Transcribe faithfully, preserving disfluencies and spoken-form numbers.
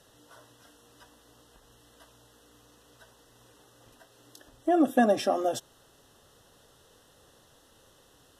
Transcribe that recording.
And the finish on this.